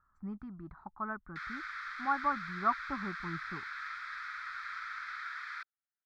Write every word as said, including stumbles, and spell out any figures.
ৰাজনীতিবিদসকলৰ প্ৰতি মই বৰ বিৰক্ত হৈ পৰিছোঁ।